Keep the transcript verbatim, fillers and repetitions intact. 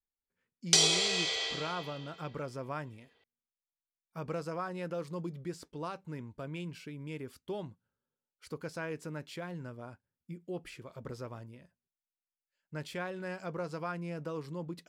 имеют право на образование. Образование должно быть бесплатным по меньшей мере в том, что касается начального и общего образования. Начальное образование должно быть